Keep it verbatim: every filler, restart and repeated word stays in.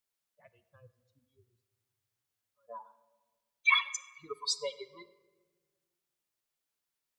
Got eight times in two years. But, uh, yeah, it's a beautiful snake, isn't it?